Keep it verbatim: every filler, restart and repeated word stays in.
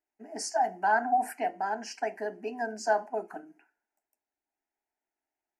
ist ein Bahnhof der Bahnstrecke Bingen–Saarbrücken.